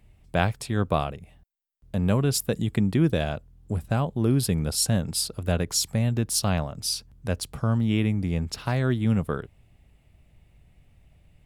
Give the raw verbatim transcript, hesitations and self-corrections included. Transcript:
back to your body. And notice that you can do that without losing the sense of that expanded silence that's permeating the entire universe.